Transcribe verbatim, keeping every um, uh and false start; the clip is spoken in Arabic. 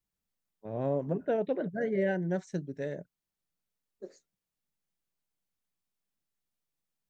اه، ما انت يعتبر زي يعني نفس البتاع.